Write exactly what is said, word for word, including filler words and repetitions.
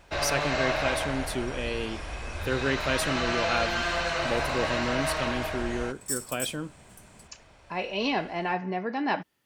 second grade classroom to a third grade classroom where you'll have multiple homerooms coming through your, your classroom? I am, and I've never done that.